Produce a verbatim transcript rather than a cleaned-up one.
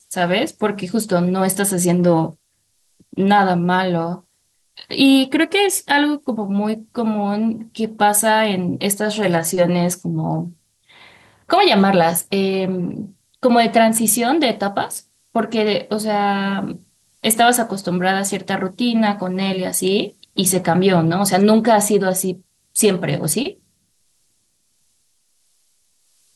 ¿sabes? Porque justo no estás haciendo nada malo. Y creo que es algo como muy común que pasa en estas relaciones como, ¿cómo llamarlas? Em, como de transición de etapas, porque, o sea, estabas acostumbrada a cierta rutina con él y así, y se cambió, ¿no? O sea, nunca ha sido así siempre, ¿o sí?